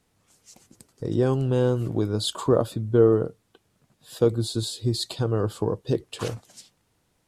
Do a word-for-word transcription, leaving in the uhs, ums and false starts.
A young man with a scruffy beard focuses his camera for a picture.